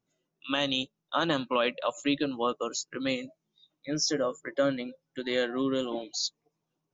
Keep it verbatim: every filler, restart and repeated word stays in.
Many unemployed African workers remained instead of returning to their rural homes.